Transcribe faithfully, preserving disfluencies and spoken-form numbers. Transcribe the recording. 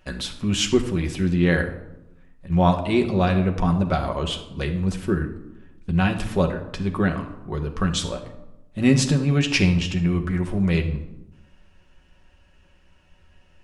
and flew swiftly through the air. And while eight alighted upon the boughs, laden with fruit, the ninth fluttered to the ground where the prince lay, and instantly was changed into a beautiful maiden.